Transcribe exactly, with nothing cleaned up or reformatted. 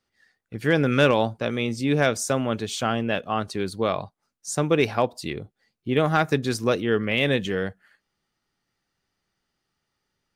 If you're in the middle, that means you have someone to shine that onto as well. Somebody helped you. You don't have to just let your manager